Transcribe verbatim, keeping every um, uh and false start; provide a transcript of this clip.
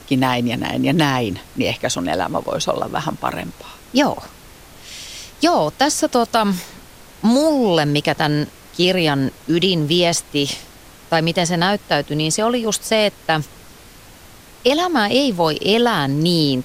näin ja näin ja näin, niin ehkä sun elämä voisi olla vähän parempaa. Joo. Joo, tässä tota, mulle, mikä tämän kirjan ydinviesti, tai miten se näyttäytyi, niin se oli just se, että elämää ei voi elää niin,